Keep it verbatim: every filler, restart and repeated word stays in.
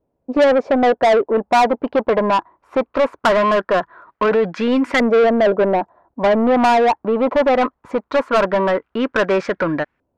വാണിജ്യാവശ്യങ്ങൾക്കായി ഉൽപ്പാദിപ്പിക്കപ്പെടുന്ന citrus പഴങ്ങൾക്ക് ഒരു gene സഞ്ചയം നൽകുന്ന വന്യമായ വിവിധതരം സിട്രസ് വർഗ്ഗങ്ങൾ ഈ പ്രദേശത്തുണ്ട്.